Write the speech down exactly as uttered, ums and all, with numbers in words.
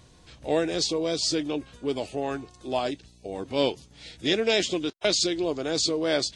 or an S O S signal with a horn, light, or both. The international distress signal of an S O S